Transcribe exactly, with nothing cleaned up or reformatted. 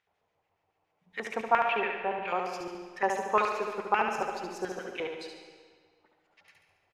His compatriot Ben Johnson tested positive for banned substances at the Games.